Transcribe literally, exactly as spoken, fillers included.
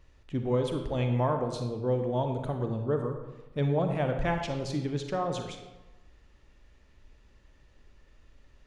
Two boys were playing marbles in the road along the Cumberland River, and one had a patch on the seat of his trousers.